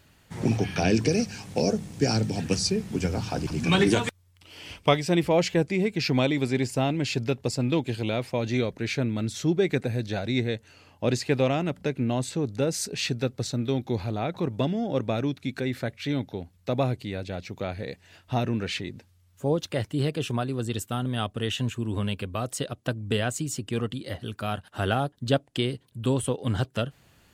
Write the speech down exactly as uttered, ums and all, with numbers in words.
उनको कायल करे और प्यार मोहब्बत से वो जगह खाली करें। पाकिस्तानी फौज कहती है कि शुमाली वजीरिस्तान में शिद्दत पसंदों के खिलाफ फौजी ऑपरेशन मंसूबे के तहत जारी है और इसके दौरान अब तक नौ सौ दस शिद्दत पसंदों को हलाक और बमों और बारूद की कई फैक्ट्रियों को तबाह किया जा चुका है। हारून रशीद। फौज कहती है कि शुमाली वजीरिस्तान में ऑपरेशन शुरू होने के बाद से अब तक बयासी सिक्योरिटी एहलकार हलाक जबकि दो सौ उनहत्तर